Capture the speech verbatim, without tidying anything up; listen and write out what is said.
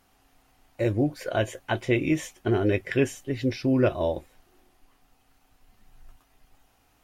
Er wuchs als Atheist an einer christlichen Schule auf.